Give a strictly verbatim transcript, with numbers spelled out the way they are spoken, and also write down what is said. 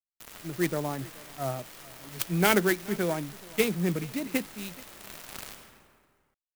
from the free throw line. Uh, not a great free throw line game from him, but he did hit the